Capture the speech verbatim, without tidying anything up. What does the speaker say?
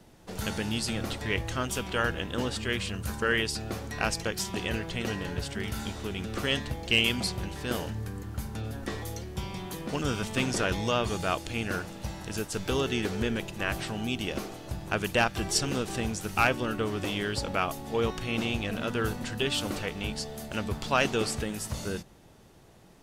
I've been using it to create concept art and illustration for various aspects of the entertainment industry, including print, games, and film. One of the things I love about Painter is its ability to mimic natural media. I've adapted some of the things that I've learned over the years about oil painting and other traditional techniques, and I've applied those things to the